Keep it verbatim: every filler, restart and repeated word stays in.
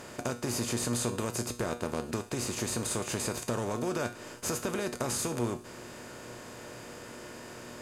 от тысяча семьсот двадцать пятого до тысяча семьсот шестьдесят второго года составляет особую